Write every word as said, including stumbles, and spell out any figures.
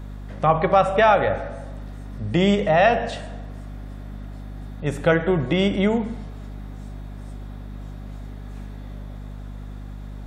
तो आपके पास क्या आ गया, D H equal to D you